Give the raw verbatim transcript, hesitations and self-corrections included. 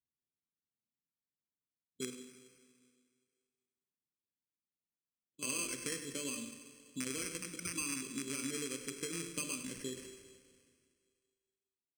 اه اساسي طبعا. موضوع البحث ده انا ما- مش بعمله، بس الترمس طبعا اساسي.